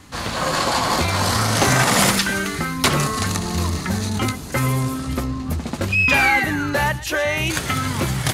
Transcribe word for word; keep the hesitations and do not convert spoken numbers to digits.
Driving that train.